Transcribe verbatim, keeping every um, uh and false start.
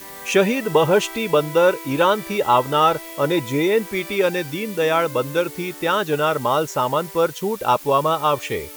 શહીદ બહષ્ટી બંદર ઈરાનથી આવનાર અને જેએનપીટી અને દીનદયાળ બંદરથી ત્યાં જનાર માલ સામાન પર છૂટ આપવામાં આવશે.